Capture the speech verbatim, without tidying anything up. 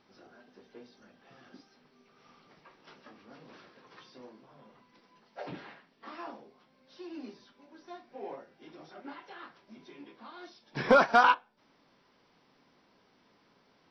is I like to face my past. I've run with it for so long. Ow! Jeez, what was that for? It doesn't matter. It's in the past.